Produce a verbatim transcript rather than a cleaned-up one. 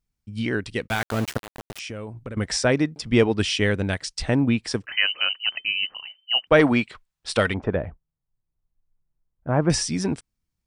year to get back on track with the show, but I'm excited to be able to share the next ten weeks of by week starting today. And I have a season